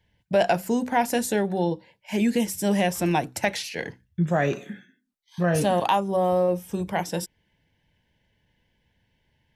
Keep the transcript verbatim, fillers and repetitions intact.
But a food processor will, you can still have some like texture. Right. Right. So I love food processors.